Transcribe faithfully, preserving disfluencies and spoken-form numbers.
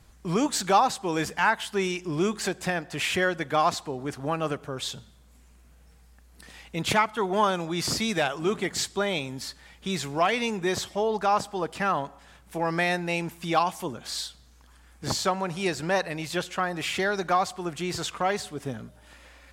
Luke's gospel is actually Luke's attempt to share the gospel with one other person. In chapter one, we see that Luke explains he's writing this whole gospel account for a man named Theophilus. This is someone he has met, and he's just trying to share the gospel of Jesus Christ with him.